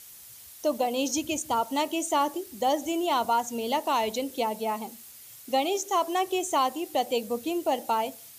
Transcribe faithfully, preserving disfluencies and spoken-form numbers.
तो गणेश जी की स्थापना के साथ ही दस दिनी आवास मेला का आयोजन किया गया है। गणेश स्थापना के साथ ही प्रत्येक बुकिंग पर पाए